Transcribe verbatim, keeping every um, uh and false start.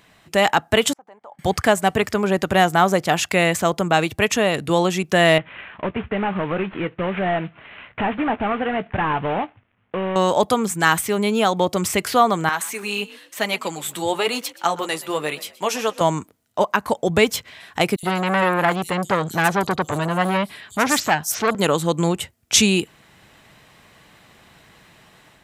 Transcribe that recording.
A prečo sa tento podcast, napriek tomu, že je to pre nás naozaj ťažké sa o tom baviť, prečo je dôležité o tých témach hovoriť, je to, že každý má samozrejme právo o tom znásilnení alebo o tom sexuálnom násilí sa niekomu zdôveriť alebo nezdôveriť. Môžeš o tom o, ako obeť, aj keď nemajú radi tento názov, toto pomenovanie, môžeš sa slobodne rozhodnúť, či